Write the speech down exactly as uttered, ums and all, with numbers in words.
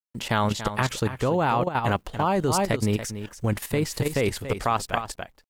challenged to actually go out and apply those techniques when face-to-face with the prospect.